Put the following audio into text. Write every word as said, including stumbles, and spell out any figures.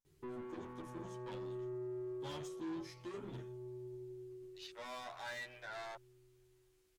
Ein guter Fußballer. Warst du Stürmer? Ich war ein äh,